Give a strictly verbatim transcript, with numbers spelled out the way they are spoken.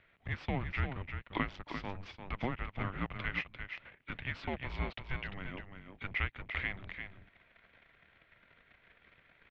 Esau and Jacob, Isaac's sons, divided their habitation, and Esau possessed Idumea, and Jacob Canaan.